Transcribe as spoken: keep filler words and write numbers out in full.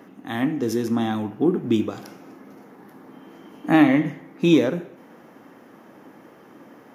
and this is my output B bar. And here